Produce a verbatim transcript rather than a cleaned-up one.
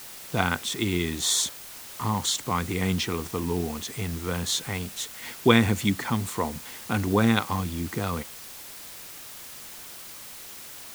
that is asked by the angel of the Lord in verse eight. Where have you come from, and where are you going?